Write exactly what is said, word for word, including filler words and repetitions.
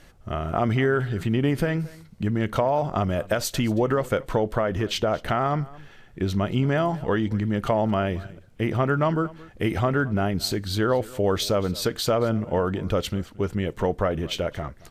Uh, I'm here. If you need anything, give me a call. I'm at S T Woodruff at Pro Pride Hitch dot com is my email, or you can give me a call on my eight hundred number, eight hundred, nine six zero, four seven six seven, or get in touch with me at Pro Pride Hitch dot com.